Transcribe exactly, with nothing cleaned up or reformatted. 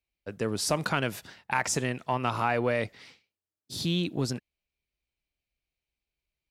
there was some kind of accident on the highway. He was an